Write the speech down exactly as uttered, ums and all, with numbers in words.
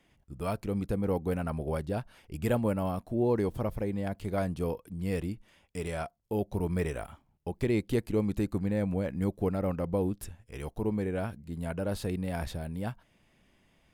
Thutha wa kilomita mĩrongo ĩna na mũgwanja, ingĩra mwena waku ũrĩo barabara-inĩ ya Kĩganjo Nyeri ĩrĩa ũkũrũmĩrĩra. Ũkĩrĩkia kilomita ikũmi na ĩmwe nĩ ũkuona roundabout ĩrĩa ũkũrũmĩrĩra nginya ndaraca-inĩ ya Chania.